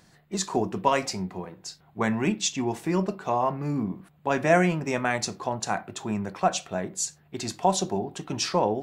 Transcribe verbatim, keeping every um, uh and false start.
is called the biting point. When reached, you will feel the car move. By varying the amount of contact between the clutch plates, it is possible to control